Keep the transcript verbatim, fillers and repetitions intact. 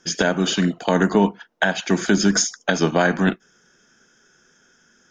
establishing particle astrophysics as a vibrant